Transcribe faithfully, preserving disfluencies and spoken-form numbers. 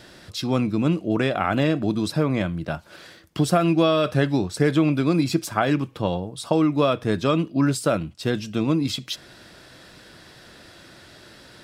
지원금은 올해 안에 모두 사용해야 합니다. 부산과 대구, 세종 등은 이십사일부터, 서울과 대전, 울산, 제주 등은 이십칠